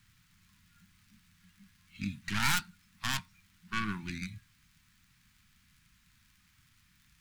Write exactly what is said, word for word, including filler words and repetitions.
He got up early